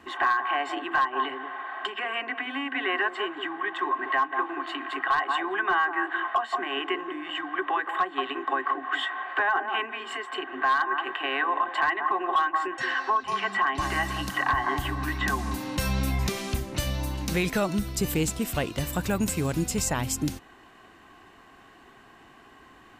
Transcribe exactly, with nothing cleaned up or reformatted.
Sparekasse i Vejle. De kan hente billige billetter til en juletur med damplokomotiv til Grejs julemarked og smage den nye julebryg fra Jelling Bryghus. Børn henvises til den varme kakao og tegnekonkurrencen, hvor de kan tegne deres helt eget juletog. Velkommen til Festlig Fredag fra klokken fjorten til seksten.